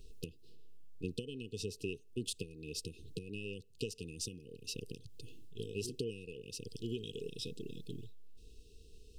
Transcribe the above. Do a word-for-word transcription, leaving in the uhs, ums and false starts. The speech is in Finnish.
niin todennäköisesti yksikään niistä, tai ne ei ole keskenään samanlaisia karttoja. Joo, niistä tulee erilaisia karttoja. Hyvin erilaisia tulee kyllä.